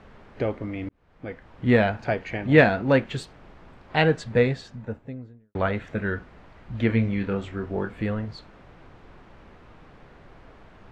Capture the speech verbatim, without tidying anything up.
dopamine like yeah type channel. Yeah, like just at its base, the things in your life that are giving you those reward feelings.